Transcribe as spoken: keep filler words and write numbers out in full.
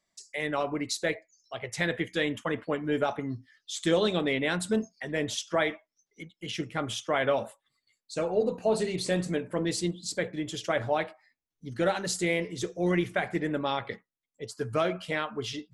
and I would expect like a ten or fifteen, twenty point move up in sterling on the announcement, and then straight, it, it should come straight off. So all the positive sentiment from this expected interest rate hike, you've got to understand, is already factored in the market. It's the vote count, which